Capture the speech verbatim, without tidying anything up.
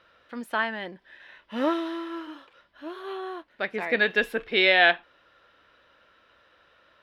From Simon. Like he's Sorry. gonna disappear.